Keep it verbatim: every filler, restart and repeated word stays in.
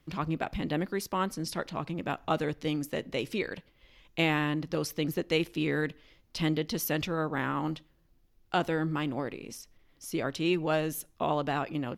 talking about pandemic response and start talking about other things that they feared. And those things that they feared tended to center around other minorities. C R T was all about, you know,